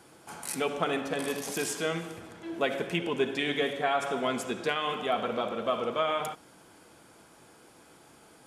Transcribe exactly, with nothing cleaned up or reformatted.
no pun intended, system. Like the people that do get cast, the ones that don't, yeah, ba ba ba ba ba ba.